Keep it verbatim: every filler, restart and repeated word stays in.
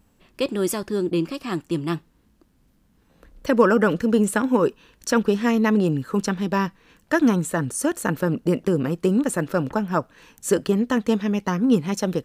kết nối giao thương đến khách hàng tiềm năng. Theo Bộ Lao động Thương binh Xã hội, trong quý hai năm hai nghìn không trăm hai mươi ba, các ngành sản xuất sản phẩm điện tử máy tính và sản phẩm quang học dự kiến tăng thêm hai mươi tám nghìn hai trăm việc